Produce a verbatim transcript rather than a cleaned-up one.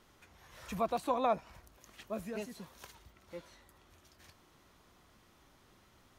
Tu vas t'asseoir là, là. Vas-y, assieds-toi.